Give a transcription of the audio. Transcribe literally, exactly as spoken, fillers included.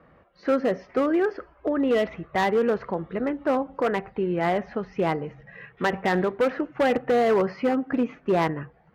Sus estudios universitarios los complementó con actividades sociales, marcando por su fuerte devoción cristiana.